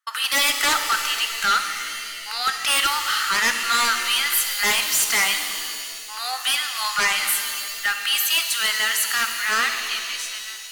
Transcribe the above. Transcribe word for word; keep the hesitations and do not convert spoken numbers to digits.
अभिनयका अतिरिक्त मोन्टेरो भारतमा विल्स लाइफस्टाइल, मोबिल मोबाइल्स र पीसी ज्वेलर्सका ब्रान्ड